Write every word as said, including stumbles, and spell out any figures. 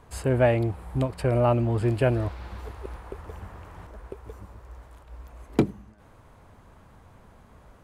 surveying nocturnal animals in general.